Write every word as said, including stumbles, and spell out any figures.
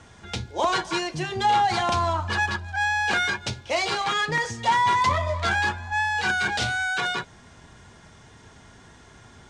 Want you to know ya. Can you understand?